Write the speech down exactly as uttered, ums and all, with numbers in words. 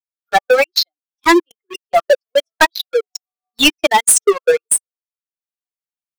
Preparation can be Greek yogurt with fresh fruit. You can add strawberries.